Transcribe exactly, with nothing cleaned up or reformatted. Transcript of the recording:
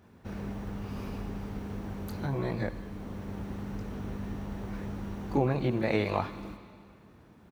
ช่างแม่งเถอะกูแม่งอินไปเองว่ะ